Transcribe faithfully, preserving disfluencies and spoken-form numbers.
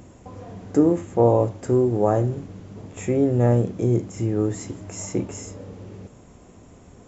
two four two one three nine eight zero six six